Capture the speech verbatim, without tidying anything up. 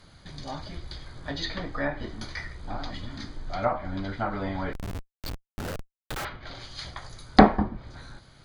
Lock it? I just kind of grabbed it. Um, I don't, I mean, there's not really any way to